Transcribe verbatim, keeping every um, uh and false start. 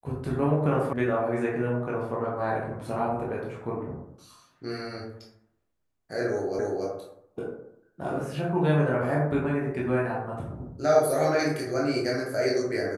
كنت اللي هو ممكن اتفرج او حاجه زي كده، ممكن اتفرج معاه، لكن بصراحه ما تابعتوش كله. امم. حلو برضه. لا بس شكله جامد، انا بحب ماجد الكدواني عامه. لا، وبصراحة ماجد الكدواني جامد في أي دور بيعمله.